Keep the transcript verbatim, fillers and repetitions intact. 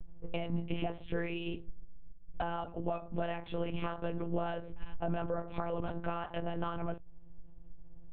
in history. Um, what, what actually happened was a member of parliament got an anonymous